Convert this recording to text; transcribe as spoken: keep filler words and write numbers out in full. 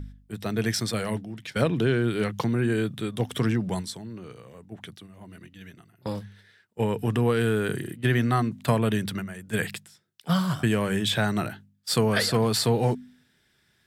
Utan det är liksom så här, ja, god kväll. Det är, jag kommer ju doktor Johansson, boken som jag har med mig, Grevinnan. Mm. Och, och då, eh, Grevinnan talade inte med mig direkt. Ah. För jag är tjänare. Så, så, så och,